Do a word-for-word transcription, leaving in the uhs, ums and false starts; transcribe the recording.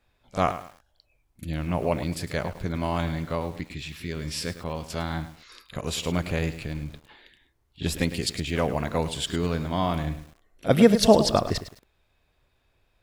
that, you know, not wanting to get up in the morning and go because you're feeling sick all the time, got the stomach ache, and you just think it's because you don't want to go to school in the morning. Have you ever talked about this?